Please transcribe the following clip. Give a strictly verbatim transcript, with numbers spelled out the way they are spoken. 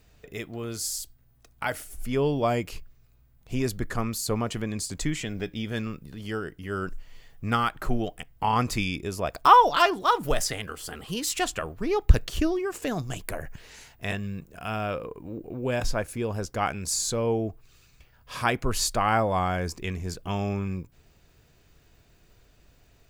It was, I feel like he has become so much of an institution that even your your not cool auntie is like, oh, I love Wes Anderson. He's just a real peculiar filmmaker. And uh, Wes, I feel, has gotten so hyper stylized in his own